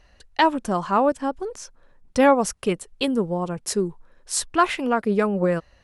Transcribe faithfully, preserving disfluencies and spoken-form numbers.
Ever tell how it happened? There was Kit in the water too, splashing like a young whale.